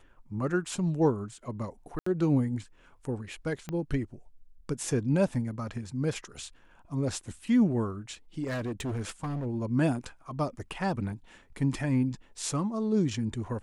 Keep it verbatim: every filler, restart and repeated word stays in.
muttered some words about queer doings for respectable people, but said nothing about his mistress, unless the few words he added to his final lament about the cabinet contained some allusion to her